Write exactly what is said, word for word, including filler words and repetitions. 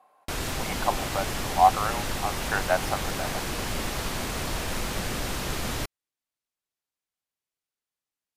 when you come back to the locker room, I'm sure that's something that